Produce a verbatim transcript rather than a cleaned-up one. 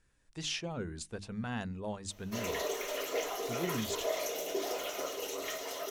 This shows that a man lies beneath. The woman's